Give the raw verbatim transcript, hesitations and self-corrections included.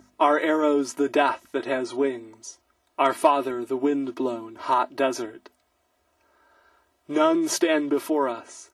Our arrow's the death that has wings, our father the wind-blown hot desert. None stand before us,